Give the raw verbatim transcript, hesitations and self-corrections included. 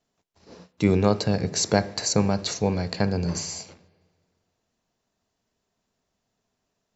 Do not expect so much for my kindness.